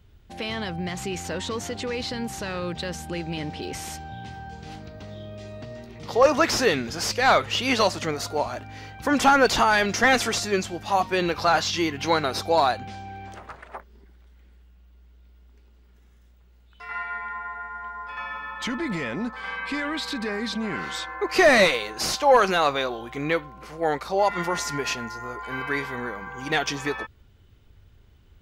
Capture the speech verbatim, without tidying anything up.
Fan of messy social situations, so just leave me in peace. Chloe Lixon is a scout. She's also joined the squad. From time to time, transfer students will pop into Class G to join our squad. To begin, here is today's news. Okay, the store is now available. We can now perform co-op and versus missions in the, in the briefing room. You can now choose vehicle.